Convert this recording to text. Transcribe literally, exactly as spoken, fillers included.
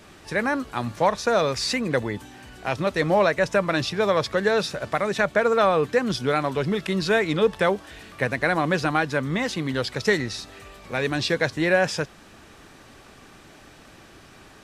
Estrenen amb força el cinc de vuit. Es nota molt aquesta embranxida de les colles per no deixar perdre el temps durant el dos mil quinze i no dubteu que tancarem el mes de maig amb més i millors castells. La dimensió castellera